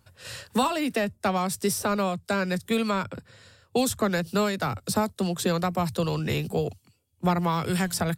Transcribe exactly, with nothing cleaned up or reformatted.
valitettavasti sanoa tämän, että kyllä mä uskon, että noita sattumuksia on tapahtunut niin kuin varmaan yhdeksälle